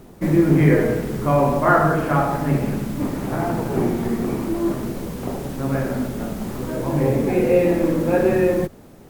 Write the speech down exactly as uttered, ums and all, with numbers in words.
We do here called barber shop cleaning. No matter. Okay.